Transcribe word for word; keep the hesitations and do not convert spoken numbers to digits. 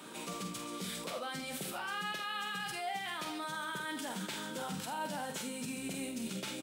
ngoba ngifake amandla ngaphakathi kimi.